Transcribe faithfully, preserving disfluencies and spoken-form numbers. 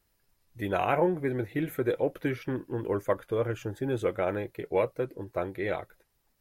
Die Nahrung wird mit Hilfe der optischen und olfaktorischen Sinnesorgane geortet und dann gejagt.